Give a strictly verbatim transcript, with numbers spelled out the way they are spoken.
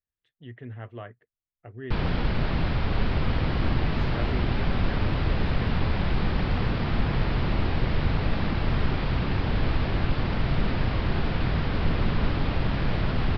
you can have like a really